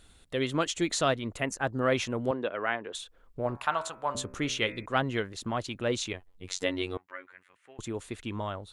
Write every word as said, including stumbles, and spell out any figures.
There is much to excite intense admiration and wonder around us. One cannot at once appreciate the grandeur of this mighty glacier, extending unbroken for forty or fifty miles.